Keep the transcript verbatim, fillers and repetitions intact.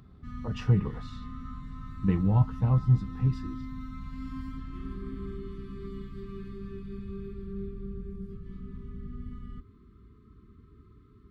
are traitorous. They walk thousands of paces.